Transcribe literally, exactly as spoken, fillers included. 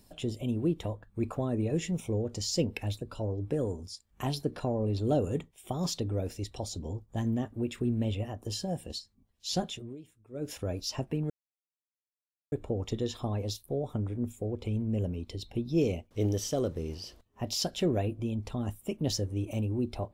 such as Eniwetok, require the ocean floor to sink as the coral builds. As the coral is lowered, faster growth is possible than that which we measure at the surface. Such reef growth rates have been reported as high as four hundred fourteen millimeters per year in the Celebes. At such a rate, the entire thickness of the Eniwetok